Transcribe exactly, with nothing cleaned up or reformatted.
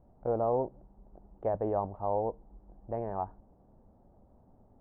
เออแล้วแกไปยอมเขาได้ไงวะ